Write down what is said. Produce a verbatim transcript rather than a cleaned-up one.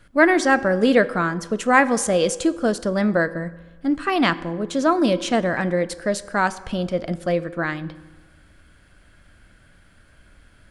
Runners-up are Liederkranz, which rivals say is too close to Limburger, and Pineapple, which is only a cheddar under its crisscrossed, painted, and flavored rind.